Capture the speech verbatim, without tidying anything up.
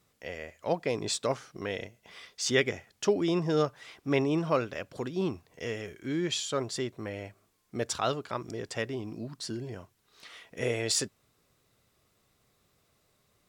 af organisk stof med cirka to enheder, men indholdet af protein øh, øges sådan set med, med tredive gram ved at tage det en uge tidligere. Øh, så